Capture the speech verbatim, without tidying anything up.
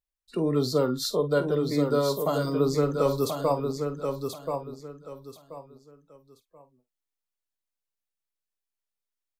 two results. So that will be the final result of this problem. Result of this problem. Result of this problem. Result of this problem.